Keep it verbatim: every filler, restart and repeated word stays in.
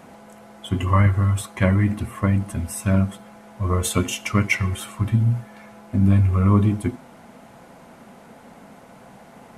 The drivers carried the freight themselves over such treacherous footing, and then reloaded the